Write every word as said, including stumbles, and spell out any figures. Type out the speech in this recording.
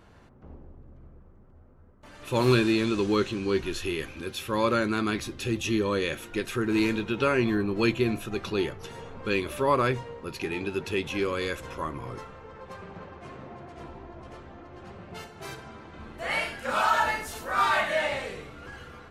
Finally, the end of the working week is here. It's Friday and that makes it T G I F. Get through to the end of today and you're in the weekend for the clear. Being a Friday, let's get into the T G I F promo.